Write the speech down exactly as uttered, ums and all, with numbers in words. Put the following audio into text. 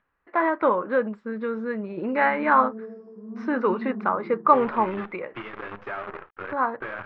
大家都有认知，就是你应该要试图去找一些共同点。别人交流，对对啊，对啊，